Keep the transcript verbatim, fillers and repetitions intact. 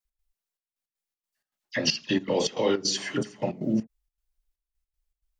Ein Steg aus Holz führt vom Ufer.